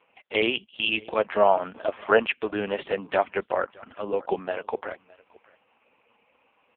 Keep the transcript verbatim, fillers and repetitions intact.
A. Yves Quadron, a French balloonist, and Doctor Barton, a local medical practitioner.